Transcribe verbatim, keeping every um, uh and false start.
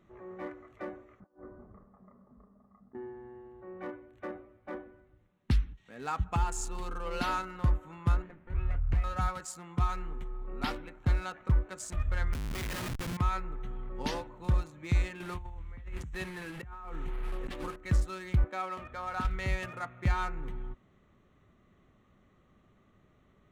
Me la paso rolando, fumando por la droga y zumbando. La clica en la troca siempre me miran quemando. Ojos bien luz, me dicen el diablo. Es porque soy bien cabrón que ahora me ven rapeando.